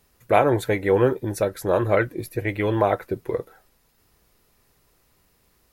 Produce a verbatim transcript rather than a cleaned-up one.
Planungsregion in Sachsen-Anhalt ist die Region Magdeburg.